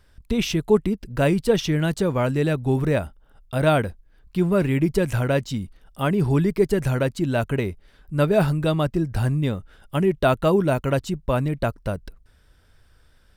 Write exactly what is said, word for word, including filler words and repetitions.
ते शेकोटीत गाईच्या शेणाच्या वाळलेल्या गोवऱ्या, अराड किंवा रेडीच्या झाडाची आणि होलिकेच्या झाडाची लाकडे, नव्या हंगामातील धान्य आणि टाकाऊ लाकडाची पाने टाकतात.